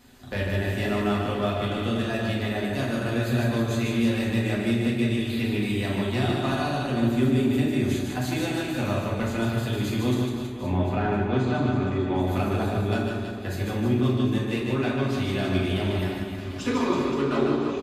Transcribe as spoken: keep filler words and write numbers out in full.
Pertenecían a una proba piloto de la Generalitat a través de la Consejería de Medio Ambiente que dirige Mireia Moya para la prevención de incendios. Ha sido analizada por personajes televisivos como Fran Cuesta, más conocido como Fran de la Jungla, que ha sido muy contundente con la consejera Mireia Moya. ¿Usted conoce los cincuenta uno?